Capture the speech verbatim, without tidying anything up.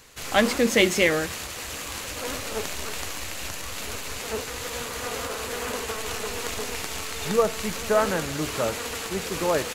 I'm just going to say zero. You have six turns and Lucas. Sprich du Deutsch.